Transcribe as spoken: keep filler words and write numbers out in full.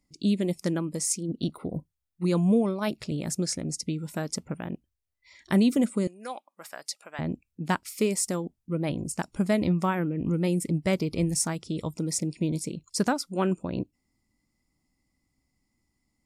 even if the numbers seem equal. We are more likely as Muslims to be referred to prevent. And even if we're not referred to prevent, that fear still remains. That prevent environment remains embedded in the psyche of the Muslim community. So that's one point.